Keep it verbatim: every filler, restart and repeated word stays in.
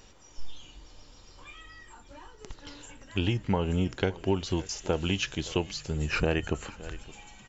lead магнит как пользоваться табличкой собственный шариков